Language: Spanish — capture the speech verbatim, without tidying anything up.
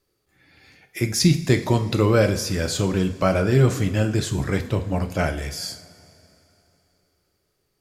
Existe controversia sobre el paradero final de sus restos mortales.